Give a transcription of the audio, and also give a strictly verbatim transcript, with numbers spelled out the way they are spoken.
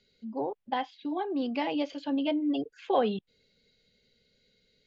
amigo da sua amiga e essa sua amiga nem foi.